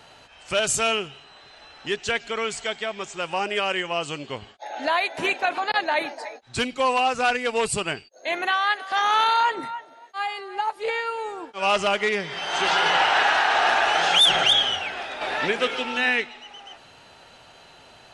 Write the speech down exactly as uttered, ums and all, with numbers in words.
फैसल, ये चेक करो इसका क्या मसला है। वहां नहीं आ रही आवाज उनको। लाइट ठीक कर दो ना, लाइट। जिनको आवाज आ रही है वो सुने। Imran Khan, I love you. आवाज आ गई है? नहीं तो तुमने